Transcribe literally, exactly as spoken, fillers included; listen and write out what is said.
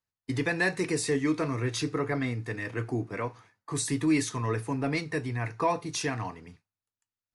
I dipendenti che si aiutano reciprocamente nel recupero costituiscono le fondamenta di Narcotici Anonimi.